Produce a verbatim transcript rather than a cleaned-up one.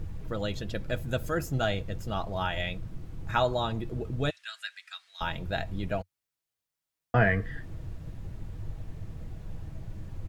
relationship, if the first night it's not lying, how long, when does it become lying that you don't lying?